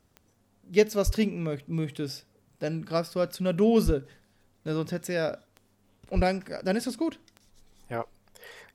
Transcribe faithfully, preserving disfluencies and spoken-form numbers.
jetzt was trinken möcht- möchtest, dann greifst du halt zu einer Dose. Na, sonst hättest du ja... Und dann, dann ist das gut. Ja.